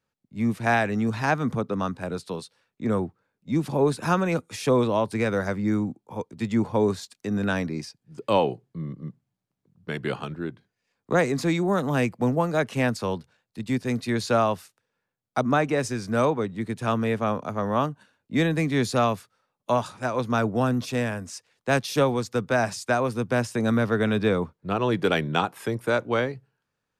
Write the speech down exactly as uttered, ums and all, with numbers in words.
you've had, and you haven't put them on pedestals. You know, you've hosted, how many shows altogether have you, did you host in the nineties? Oh, maybe a hundred. Right. And so you weren't like, when one got canceled, did you think to yourself, uh, my guess is no, but you could tell me if I'm, if I'm wrong. You didn't think to yourself, oh, that was my one chance. That show was the best. That was the best thing I'm ever going to do. Not only did I not think that way,